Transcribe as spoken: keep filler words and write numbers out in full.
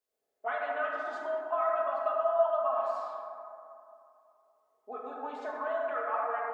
Right? And not just a small part of us, but all of us. We, we, we surrender our